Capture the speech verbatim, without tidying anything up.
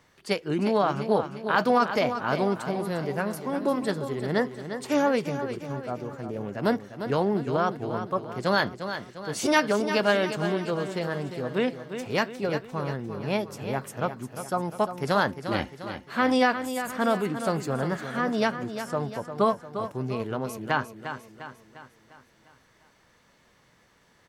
의무화하고 아동학대, 아동청소년 대상 성범죄 저지르면 최하위 등급을 평가하도록 할 내용을 담은 영유아보건법 개정안, 또 신약 연구개발을 전문적으로 수행하는 기업을 제약기업에 포함하는 내용의 제약산업 육성법 개정안, 네. 한의학 산업을 육성 지원하는 한의학 육성법도 본회의를 넘었습니다.